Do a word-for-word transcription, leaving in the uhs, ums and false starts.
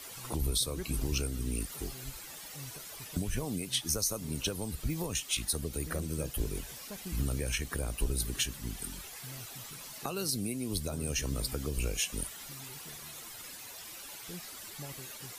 kilku wysokich urzędników. Musiał mieć zasadnicze wątpliwości co do tej kandydatury, w nawiasie kreatury z wykrzyknikiem. Ale zmienił zdanie osiemnastego września.